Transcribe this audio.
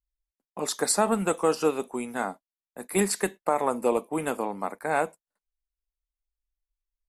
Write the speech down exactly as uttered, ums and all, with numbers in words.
Els que saben de cosa de cuinar, aquells que et parlen de la cuina del mercat...